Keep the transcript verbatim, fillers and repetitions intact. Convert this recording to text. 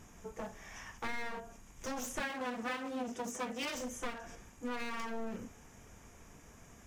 То же самое в ваниле, тут содержится